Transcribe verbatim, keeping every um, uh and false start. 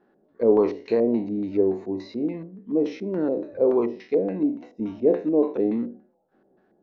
Awac kan i d-iga ufus-im, mačči awac kan i d-tga tluṭ-im.